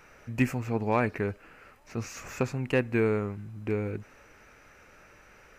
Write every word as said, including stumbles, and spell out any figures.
défenseur droit avec euh, soixante-quatre de, de